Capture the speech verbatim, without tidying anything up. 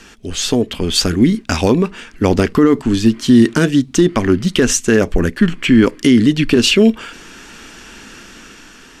au Centre Saint-Louis, à Rome, lors d'un colloque où vous étiez invité par le Dicaster pour la culture et l'éducation.